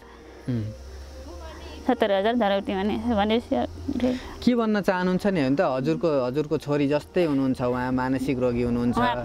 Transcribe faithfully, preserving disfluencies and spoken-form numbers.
सत्तर हजार धराउटी भने भनेपछि के भन्न चाहनुहुन्छ नि भने त हजुरको हजुरको छोरी जस्तै हुनुहुन्छ उहाँ मानसिक रोगी हुनुहुन्छ